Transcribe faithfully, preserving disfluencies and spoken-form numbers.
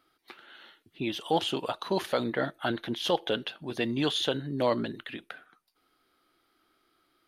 He is also a co-founder and consultant with the Nielsen Norman Group.